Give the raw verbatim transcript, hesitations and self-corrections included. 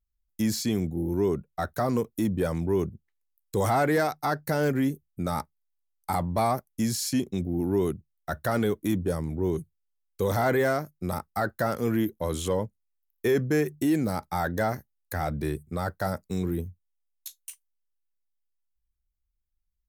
Isingwu Road, Akano Ibiam Road, tụgharịa aka nri na Aba Isingwu Road, Akano Ibiam Road, tụgharịa na aka nri ọzọ, ebe ị na-aga ka dị n'aka nri.